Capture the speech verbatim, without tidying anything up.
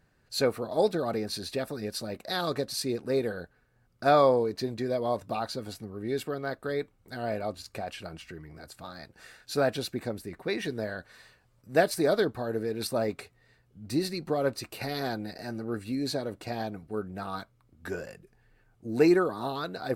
So for older audiences, definitely it's like, eh, I'll get to see it later. Oh, it didn't do that well at the box office and the reviews weren't that great. All right, I'll just catch it on streaming. That's fine. So that just becomes the equation there. That's the other part of it is like Disney brought it to Cannes and the reviews out of Cannes were not good. Later on, I